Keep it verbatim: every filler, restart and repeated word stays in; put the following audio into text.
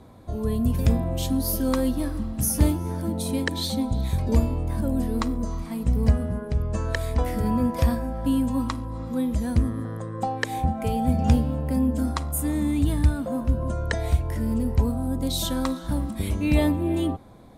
为你付出所有，最后却是我投入太多。可能他比我温柔，给了你更多自由。可能我的守候让你